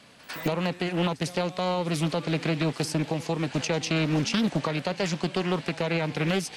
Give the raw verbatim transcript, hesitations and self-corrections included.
Dar una peste alta, rezultatele cred eu că sunt conforme cu ceea ce muncim, cu calitatea jucătorilor pe care îi antrenez.